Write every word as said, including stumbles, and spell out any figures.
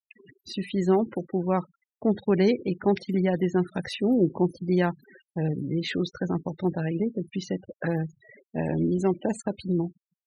suffisant pour pouvoir contrôler, et quand il y a des infractions ou quand il y a euh, des choses très importantes à régler, qu'elles puissent être euh, euh, mises en place rapidement.